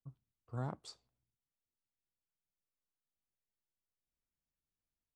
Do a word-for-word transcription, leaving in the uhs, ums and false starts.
perhaps.